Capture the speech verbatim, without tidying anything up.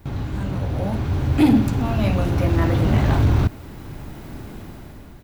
ฮัลโหลว่าไงมึงเตรียมงานไปถึงไหนแล้ว